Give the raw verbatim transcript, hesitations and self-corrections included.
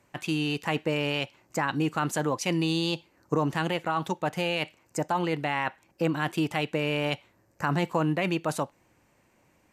ทีไทเปจะมีความสะดวกเช่นนี้รวมทั้งเรียกร้องทุกประเทศจะต้องเรียนแบบ เอ็ม อาร์ ที ไทเปทำให้คนได้มีประสบ